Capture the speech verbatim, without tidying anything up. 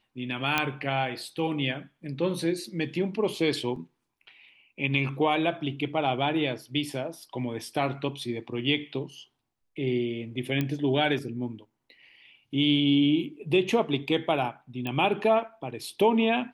Dinamarca, Estonia. Entonces metí un proceso en el cual apliqué para varias visas, como de startups y de proyectos, eh, en diferentes lugares del mundo. Y de hecho apliqué para Dinamarca, para Estonia,